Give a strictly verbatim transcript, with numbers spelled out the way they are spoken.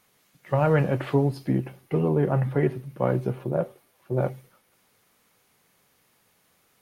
Driving at full speed, totally unfazed by the flap, flap.